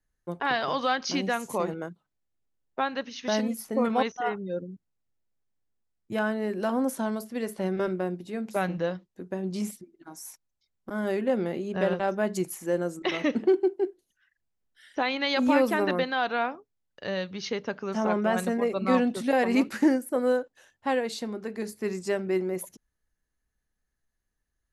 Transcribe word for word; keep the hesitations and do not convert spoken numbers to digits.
He, o Mutlaka. zaman Ben hiç çiğden koy. sevmem. Ben de Ben pişmişini hiç hiç sevmem. koymayı Valla sevmiyorum. yani lahana sarması bile sevmem ben, biliyor Ben musun? de. Ben cinsim biraz. Ha, öyle mi? İyi, Evet. beraber cinsiz en azından. Sen yine İyi o yaparken de beni zaman. ara. Ee, bir şey takılırsa Tamam, aklına ben hani burada seni ne yapıyoruz görüntülü falan. arayıp sana her aşamada göstereceğim benim eski